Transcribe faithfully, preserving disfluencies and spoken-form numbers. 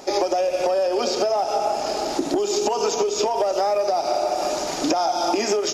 koja je uspela uz podršku svoga naroda da izvrši